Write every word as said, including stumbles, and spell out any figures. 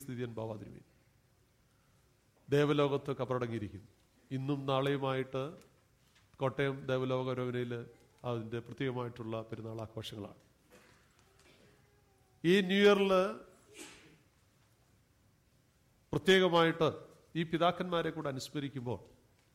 സ്ഥിതിയൻ ഭാവാതിരുമേനി. ദേവലോകത്ത് കബറടങ്ങിയിരിക്കുന്നു. ഇന്നും നാളെയുമായിട്ട് കോട്ടയം ദേവലോക രോഗനയിൽ അതിൻ്റെ പ്രത്യേകമായിട്ടുള്ള പെരുന്നാൾ ആഘോഷങ്ങളാണ്. ഈ ന്യൂ ഇയറിൽ പ്രത്യേകമായിട്ട് ഈ പിതാക്കന്മാരെ കൂടെ അനുസ്മരിക്കുമ്പോൾ